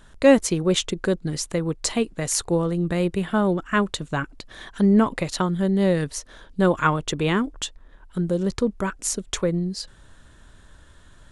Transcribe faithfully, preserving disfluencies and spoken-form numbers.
Gertie wished to goodness they would take their squalling baby home out of that and not get on her nerves. No hour to be out, and the little brats of twins.